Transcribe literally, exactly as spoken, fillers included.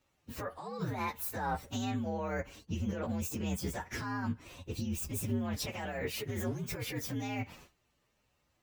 For all of that stuff and more, you can go to only stupid answers dot com. If you specifically want to check out our shirt, there's a link to our shirts from there.